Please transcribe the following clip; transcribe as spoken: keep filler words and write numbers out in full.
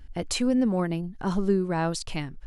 At two in the morning, a halloo roused camp.